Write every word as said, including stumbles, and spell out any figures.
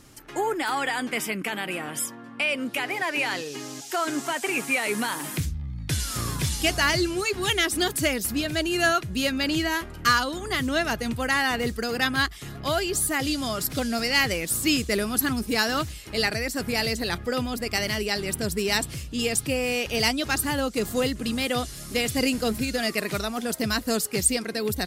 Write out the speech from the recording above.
Una hora antes en Canarias. En Cadena Dial, con Patricia Aimar. ¿Qué tal? Muy buenas noches. Bienvenido, bienvenida a una nueva temporada del programa. Hoy salimos con novedades. Sí, te lo hemos anunciado en las redes sociales, en las promos de Cadena Dial de estos días. Y es que el año pasado, que fue el primero de este rinconcito en el que recordamos los temazos que siempre te gusta